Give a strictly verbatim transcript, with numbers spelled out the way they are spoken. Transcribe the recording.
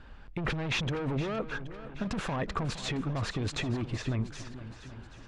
Inclination to overwork and to fight constitute the muscular's two weakest links.